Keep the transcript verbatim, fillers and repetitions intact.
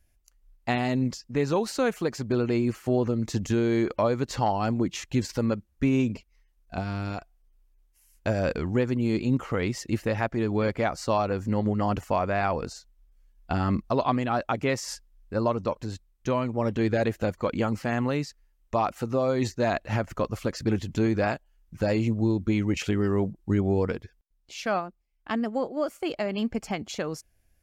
And there's also flexibility for them to do overtime, which gives them a big uh, uh, revenue increase if they're happy to work outside of normal nine to five hours. Um, I mean, I, I guess a lot of doctors don't want to do that if they've got young families, but for those that have got the flexibility to do that, they will be richly re- rewarded. Sure. And what, what's the earning potentials?